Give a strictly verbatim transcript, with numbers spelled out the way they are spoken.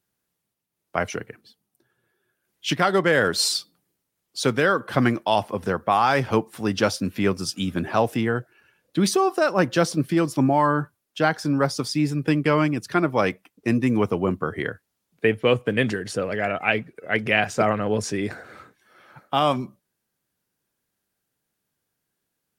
Five straight games. Chicago Bears. So they're coming off of their bye. Hopefully Justin Fields is even healthier. Do we still have that like Justin Fields, Lamar Jackson rest of season thing going? It's kind of like ending with a whimper here. They've both been injured. So like, I don't, I, I guess, I don't know. We'll see. Um,